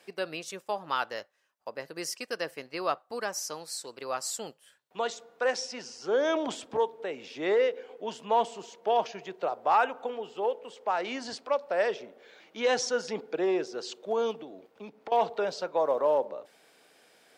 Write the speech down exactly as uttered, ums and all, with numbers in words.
devidamente informada. Roberto Mesquita defendeu a apuração sobre o assunto. Nós precisamos proteger os nossos postos de trabalho como os outros países protegem. E essas empresas, quando importam essa gororoba,